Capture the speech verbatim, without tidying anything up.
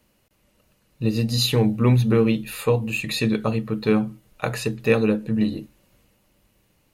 Les éditions Bloomsbury, fortes du succès de Harry Potter, acceptèrent de la publier.